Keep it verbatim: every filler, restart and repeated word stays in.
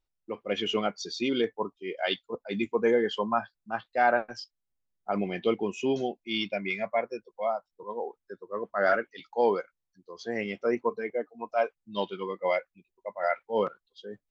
los precios son accesibles porque hay, hay discotecas que son más, más caras al momento del consumo y también aparte te toca, te toca, te toca pagar el cover. Entonces en esta discoteca como tal no te toca, acabar, no te toca pagar cover. Entonces